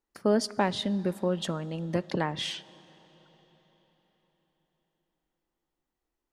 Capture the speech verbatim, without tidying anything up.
First passion before joining The Clash.